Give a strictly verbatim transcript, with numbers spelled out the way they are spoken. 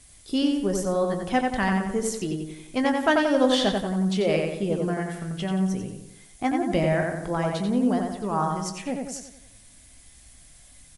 Keith whistled and kept time with his feet in that funny little shuffling jig he had learned from Jonesy, and the bear obligingly went through all his tricks.